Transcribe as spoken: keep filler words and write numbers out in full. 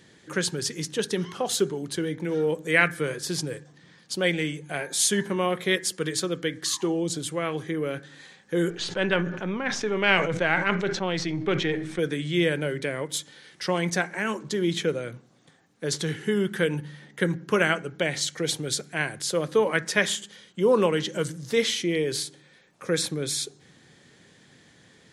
Christmas, it's just impossible to ignore the adverts, isn't it? It's mainly uh, supermarkets, but it's other big stores as well who are who spend a, a massive amount of their advertising budget for the year, no doubt, trying to outdo each other as to who can can put out the best Christmas ad. So I thought I'd test your knowledge of this year's Christmas.